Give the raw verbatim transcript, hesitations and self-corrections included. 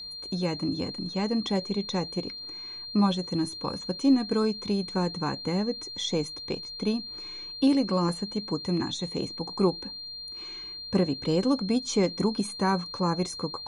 jedan jedan jedan četiri četiri. Možete nas pozvati na broj tri dva dva devet šest pet tri ili glasati putem naše Facebook grupe. Prvi predlog bit će drugi stav klavirskog